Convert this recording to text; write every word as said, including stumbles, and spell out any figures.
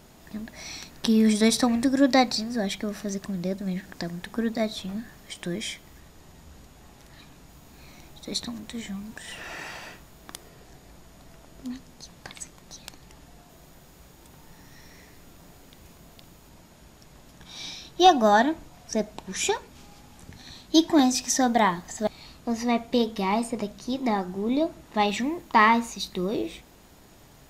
Que os dois estão muito grudadinhos. Eu acho que eu vou fazer com o dedo mesmo, porque tá muito grudadinho. Os dois. Os dois estão muito juntos. Como é que passa aqui? E agora, você puxa. E com esse que sobrar, você vai, você vai pegar esse daqui da agulha. Vai juntar esses dois.